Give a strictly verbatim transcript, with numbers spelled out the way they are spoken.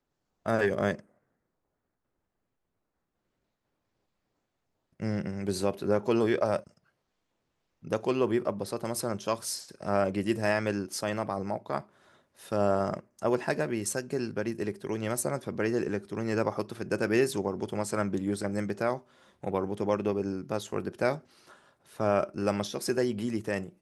ايوه ايوه. امم بالظبط، ده كله بيبقى ده كله بيبقى ببساطة مثلا شخص آه، جديد هيعمل ساين اب على الموقع. فأول حاجة بيسجل بريد إلكتروني مثلا، فالبريد الإلكتروني ده بحطه في الداتابيز وبربطه مثلا باليوزر نيم بتاعه، وبربطه برضه بالباسورد بتاعه. فلما الشخص ده يجي لي تاني